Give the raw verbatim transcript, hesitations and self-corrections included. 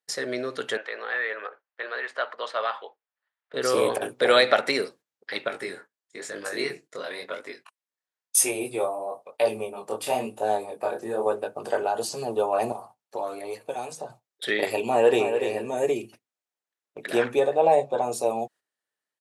Es el minuto ochenta y nueve, el, el Madrid está dos abajo. Pero, sí, pero hay partido, hay partido. Si es el Madrid, sí. Todavía hay partido. Sí, yo, el minuto ochenta en el partido de vuelta contra el Arsenal, yo, bueno, todavía hay esperanza. Sí. Es el Madrid, Madrid. es el Madrid. Claro. ¿Quién pierde la esperanza de un